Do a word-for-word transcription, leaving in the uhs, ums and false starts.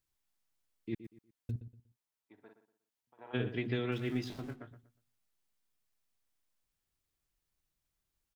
E trinta euros de emissão da carta.